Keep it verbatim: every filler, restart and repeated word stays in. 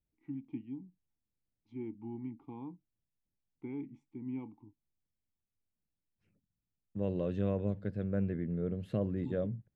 Gültekin, C. Bumin Kağan, D. İstemiyabgu. Vallahi cevabı hakikaten ben de bilmiyorum. Sallayacağım.